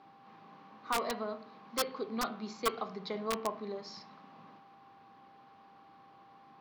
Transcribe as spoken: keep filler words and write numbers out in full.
However, that could not be said of the general populace.